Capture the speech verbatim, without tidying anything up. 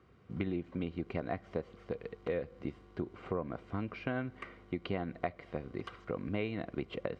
believe me, you can access the, uh, this to, from a function. You can access this from main, which is